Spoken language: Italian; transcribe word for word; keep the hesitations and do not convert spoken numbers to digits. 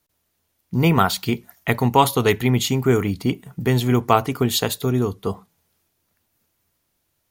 Nei maschi è composto dai primi cinque uriti ben sviluppati col sesto ridotto.